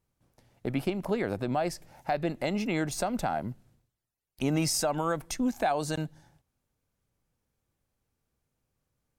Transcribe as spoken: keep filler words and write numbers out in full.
It became clear that the mice had been engineered sometime in the summer of two thousand